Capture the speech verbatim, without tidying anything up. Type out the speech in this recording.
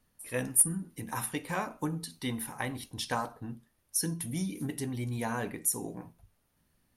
Grenzen in Afrika und den Vereinigten Staaten sind wie mit dem Lineal gezogen.